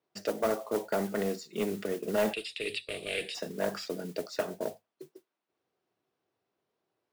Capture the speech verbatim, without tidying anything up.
tobacco companies in the United States provides an excellent example.